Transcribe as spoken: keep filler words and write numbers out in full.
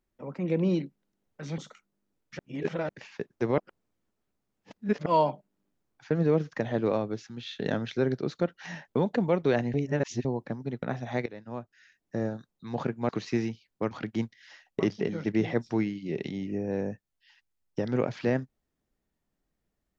هو كان جميل بس اوسكار ديبارت اه فيلم ديبارتد كان حلو اه بس مش يعني مش لدرجة اوسكار. ممكن برضو يعني في نفس هو كان ممكن يكون احسن حاجة لان هو آه، مخرج ماركو سيزي برضه مخرجين مارتن اللي اللي سكورسيزي. بيحبوا ي... ي... يعملوا افلام